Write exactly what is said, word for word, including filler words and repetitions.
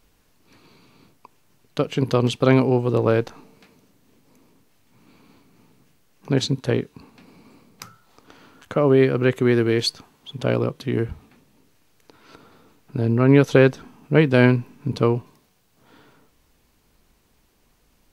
touch and turn, just bring it over the lead, nice and tight. Cut away or break away the waste, it's entirely up to you. And then run your thread right down until